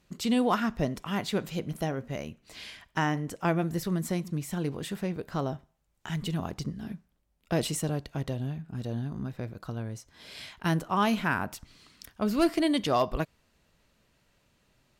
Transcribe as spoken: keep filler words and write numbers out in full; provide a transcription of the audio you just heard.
Do you know what happened? I actually went for hypnotherapy. And I remember this woman saying to me, Sally, what's your favourite colour? And do you know what? I didn't know. I actually said, I, I don't know. I don't know what my favourite colour is. And I had, I was working in a job, like,